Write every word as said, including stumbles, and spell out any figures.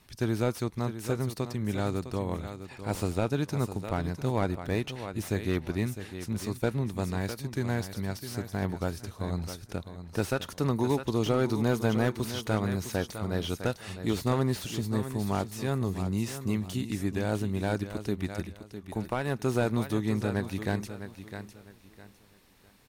капитализация от над седемстотин милиарда долара, а създателите на компанията Лари Пейдж и Сергей Брин са на съответно дванадесето и тринадесето място сред най-богатите хора на света. Търсачката на Google продължава и до днес да е най-посещавания сайт в мрежата и основен източник на информация, новини, снимки и видеа за милиарди потребители. Компанията заедно с други интернет гиганти